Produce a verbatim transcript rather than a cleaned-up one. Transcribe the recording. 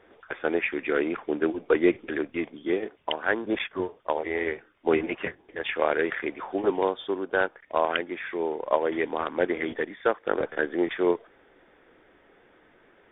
حسن شجاعی خونده بود با یک ملودی دیگه. آهنگش رو آقای معینی که از شاعرای خیلی خوب ما سرودن، آهنگش رو آقای محمد حیدری ساختن و تنظیمش رو